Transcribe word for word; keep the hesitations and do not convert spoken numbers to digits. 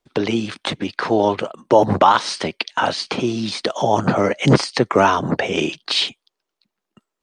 believed to be called Bombastic, as teased on her Instagram page.